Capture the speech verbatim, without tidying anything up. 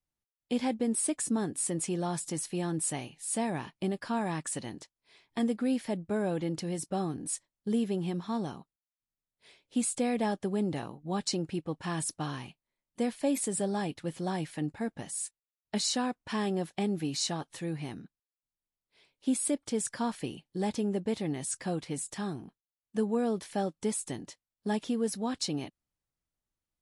It had been six months since he lost his fiancée, Sarah, in a car accident, and the grief had burrowed into his bones, leaving him hollow. He stared out the window, watching people pass by, their faces alight with life and purpose. A sharp pang of envy shot through him. He sipped his coffee, letting the bitterness coat his tongue. The world felt distant, like he was watching it